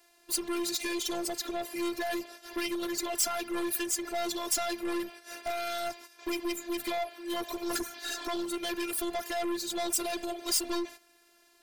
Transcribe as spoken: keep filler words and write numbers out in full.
Some bruises, cage Jones had to come off the other day. Regularity's got a tight groin, Finn Sinclair's got a tight groin. Uh, we, we've, we've got you know, a couple of problems and maybe in the full-back areas as well today, but listen, we'll